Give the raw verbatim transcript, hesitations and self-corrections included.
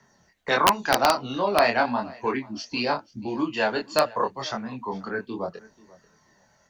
Erronka da nola eraman hori guztia burujabetza proposamen konkretu batera.